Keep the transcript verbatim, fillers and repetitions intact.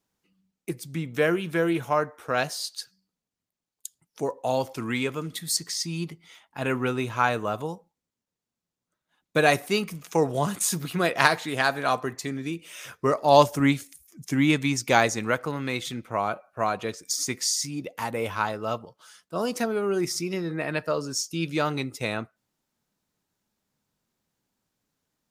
it's be very, very hard pressed for all three of them to succeed at a really high level. But I think for once we might actually have an opportunity where all three three of these guys in reclamation pro- projects succeed at a high level. The only time we've ever really seen it in the N F L is Steve Young in Tampa.